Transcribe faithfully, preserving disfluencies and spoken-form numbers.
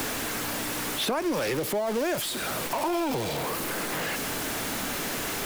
Suddenly, the fog lifts. Oh!